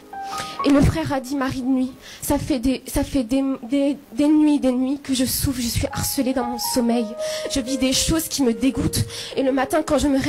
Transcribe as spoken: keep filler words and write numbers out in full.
Et le frère a dit, Marie de nuit, ça fait, des, ça fait des, des, des nuits, des nuits que je souffre, je suis harcelée dans mon sommeil. Je vis des choses qui me dégoûtent. Et le matin, quand je me réveille,